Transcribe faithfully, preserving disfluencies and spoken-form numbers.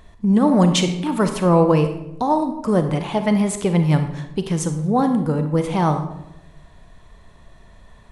No one should ever throw away all good that heaven has given him because of one good with hell.